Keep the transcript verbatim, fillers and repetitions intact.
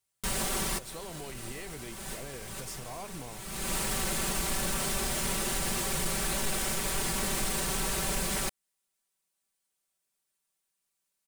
Dat is wel een mooi gegeven, denk ik. Allee, dat is raar, maar...